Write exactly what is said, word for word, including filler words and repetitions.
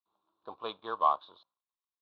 complete gearboxes.